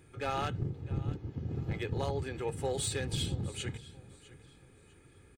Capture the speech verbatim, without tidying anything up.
guard and get lulled into a false sense of security.